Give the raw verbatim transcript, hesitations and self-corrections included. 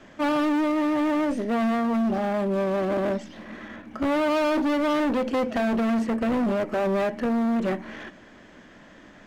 Manis, daun manis, kau bilang di kita dong sekalinya kau nyatunya.